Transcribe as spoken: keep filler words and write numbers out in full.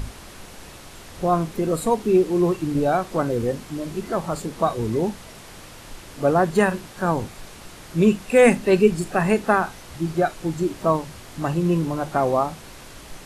Huang filosofi uluh India kuan even mun ikau hasupa uluh belajar ikau mikeh tege jitaheta dijak puji ikau mahining mengetawa